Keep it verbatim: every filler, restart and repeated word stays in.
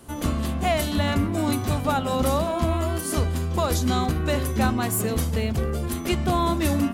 Ele é muito valoroso, pois não perca mais seu tempo e tome um